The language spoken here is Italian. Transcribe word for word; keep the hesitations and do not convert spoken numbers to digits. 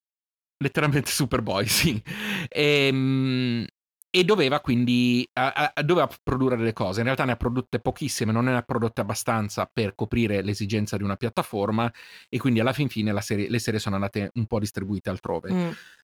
Letteralmente Superboy, sì. Ehm, e doveva quindi a, a, doveva produrre delle cose. In realtà ne ha prodotte pochissime, non ne ha prodotte abbastanza per coprire l'esigenza di una piattaforma, e quindi alla fin fine la serie, le serie sono andate un po' distribuite altrove. Mm.